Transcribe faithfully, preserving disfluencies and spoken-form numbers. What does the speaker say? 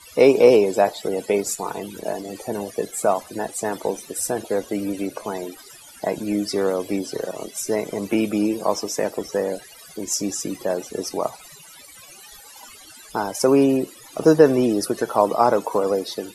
A A is actually a baseline, an antenna with itself, and that samples the center of the U V plane at U zero, V zero. And B B also samples there, and C C does as well. Uh, so we, other than these, which are called autocorrelation,